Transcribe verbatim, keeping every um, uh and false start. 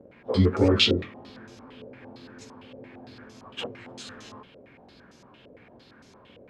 and the pricing.